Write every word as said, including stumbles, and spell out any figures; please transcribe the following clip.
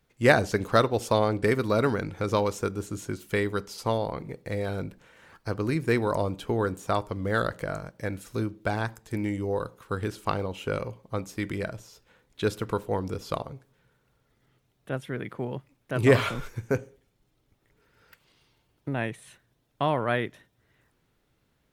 Yeah, it's an incredible song. David Letterman has always said this is his favorite song. And I believe they were on tour in South America and flew back to New York for his final show on C B S just to perform this song. That's really cool. That's yeah. awesome. Nice. All right.